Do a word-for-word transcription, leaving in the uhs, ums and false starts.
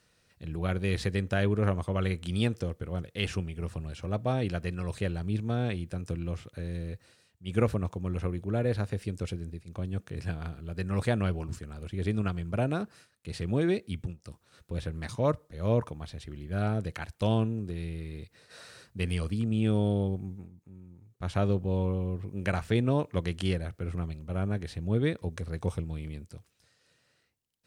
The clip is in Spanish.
En lugar de setenta euros, a lo mejor vale quinientos, pero vale, es un micrófono de solapa y la tecnología es la misma, y tanto en los eh, micrófonos como en los auriculares hace ciento setenta y cinco años que la, la tecnología no ha evolucionado. Sigue siendo una membrana que se mueve y punto. Puede ser mejor, peor, con más sensibilidad, de cartón, de, de neodimio pasado por grafeno, lo que quieras, pero es una membrana que se mueve o que recoge el movimiento.